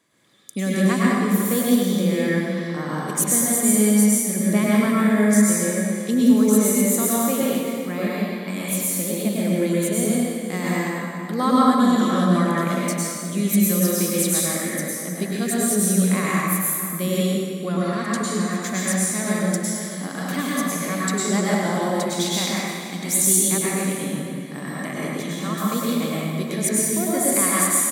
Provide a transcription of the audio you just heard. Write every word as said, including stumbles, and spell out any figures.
You know, they have to be faking their uh, expenses, their bank runners, their invoices. It's all fake, right? And it's fake, and they raise it uh, a lot of money on the market using those fake records. And because of this new ads, they will have to have transparent uh, accounts. They have to let them all to check and to see everything uh, that they cannot fake it. Because before this ads,